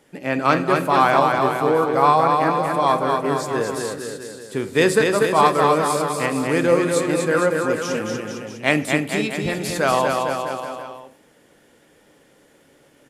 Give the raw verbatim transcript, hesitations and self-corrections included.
and undefiled before God and the Father is this, to visit the fatherless and widows in their affliction, and to keep himself